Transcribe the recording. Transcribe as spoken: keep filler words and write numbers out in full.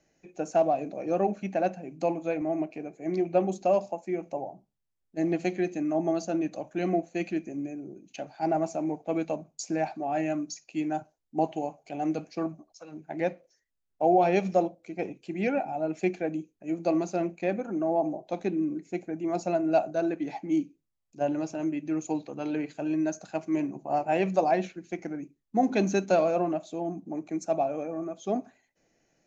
ستة سبعة يتغيروا وفي ثلاثة هيفضلوا زي ما هم كده، فاهمني؟ وده مستوى خطير طبعا، لأن فكرة إن هم مثلا يتأقلموا بفكرة إن الشبحانة مثلا مرتبطة بسلاح معين، بسكينة، مطوة، الكلام ده، بشرب مثلا حاجات، هو هيفضل كبير على الفكرة دي، هيفضل مثلا كابر إن هو معتقد إن الفكرة دي مثلا لأ ده اللي بيحميه، ده اللي مثلا بيديله سلطة، ده اللي بيخلي الناس تخاف منه، فهيفضل عايش في الفكرة دي. ممكن ستة يغيروا نفسهم، ممكن سبعة يغيروا نفسهم،